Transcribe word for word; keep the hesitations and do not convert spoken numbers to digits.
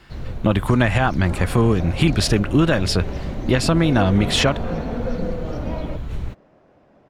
Når det kun er her, man kan få en helt bestemt uddannelse, ja, så mener Mix Shot,